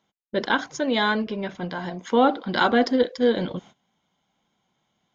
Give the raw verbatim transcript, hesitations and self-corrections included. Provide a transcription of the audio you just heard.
Mit achtzehn Jahren ging er von daheim fort und arbeitete in unterschiedlichen Betrieben.